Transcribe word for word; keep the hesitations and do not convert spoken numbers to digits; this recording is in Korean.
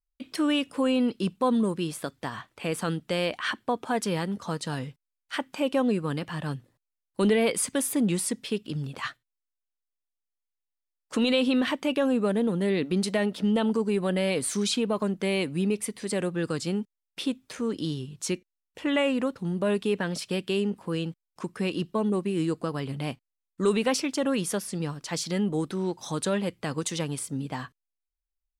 트위코인 입법 로비 있었다. 대선 때 합법화 제한 거절. 하태경 의원의 발언. 오늘의 스브스 뉴스픽입니다. 국민의힘 하태경 의원은 오늘 민주당 김남국 의원의 수십억 원대 위믹스 투자로 불거진 피 투 이, 즉 플레이로 돈 벌기 방식의 게임 코인 국회 입법 로비 의혹과 관련해 로비가 실제로 있었으며 자신은 모두 거절했다고 주장했습니다.